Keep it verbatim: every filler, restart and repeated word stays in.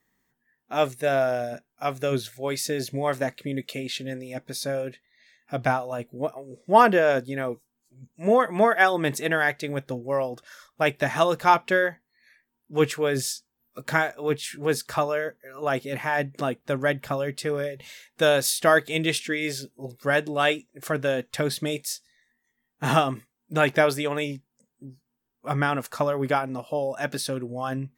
of the of those voices, more of that communication in the episode about like w- Wanda, you know, more more elements interacting with the world, like the helicopter, which was which was color, like it had like the red color to it. The Stark Industries red light for the Toastmates, um, like that was the only amount of color we got in the whole episode one.